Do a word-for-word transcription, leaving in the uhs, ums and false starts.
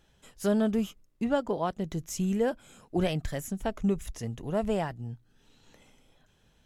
sondern durch übergeordnete Ziele oder Interessen verknüpft sind oder werden.